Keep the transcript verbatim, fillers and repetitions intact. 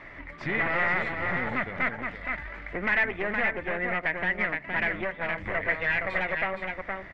Sí. Es maravilloso, que tú mismo Castaño. Maravilloso. Profesional como la copa, como la copa.